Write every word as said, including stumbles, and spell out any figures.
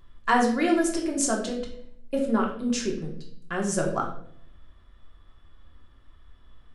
as realistic in subject, if not in treatment, as Zola.